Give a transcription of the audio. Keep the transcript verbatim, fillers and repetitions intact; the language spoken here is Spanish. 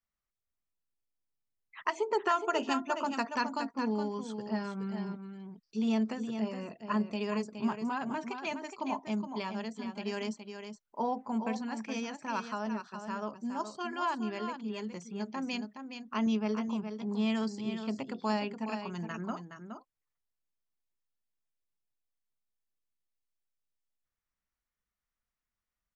¿Has intentado, por ejemplo, contactar con tus em, clientes eh, anteriores, ma- ma- más que clientes como empleadores anteriores o con personas que ya hayas trabajado en el pasado, no solo a nivel de clientes, sino también a nivel de compañeros y gente que pueda irte recomendando?